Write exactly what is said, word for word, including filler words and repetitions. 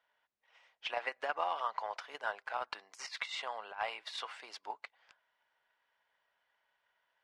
Je l'avais d'abord rencontré dans le cadre d'une discussion live sur Facebook.